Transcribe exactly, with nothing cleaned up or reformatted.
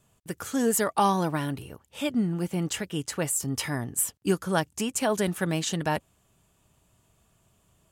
The clues are all around you, hidden within tricky twists and turns. You'll collect detailed information about